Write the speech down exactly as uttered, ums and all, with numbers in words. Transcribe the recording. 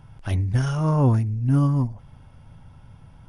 I know, I know.